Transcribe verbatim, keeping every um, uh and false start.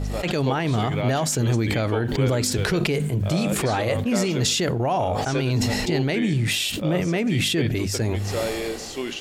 Like Omaima, Nelson, who we covered, who likes to cook it and deep fry it, he's eating the shit raw. I mean, Jen, maybe you sh- maybe you should be saying.